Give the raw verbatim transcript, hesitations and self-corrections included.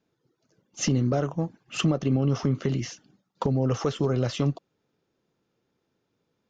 Sin embargo, su matrimonio fue infeliz, como lo fue su relación con